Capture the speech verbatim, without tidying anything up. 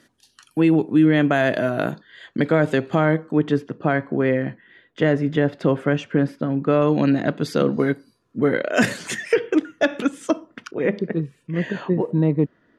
we we ran by uh, MacArthur Park, which is the park where Jazzy Jeff told Fresh Prince don't go on the episode where where uh, the episode where look at this, look at this nigga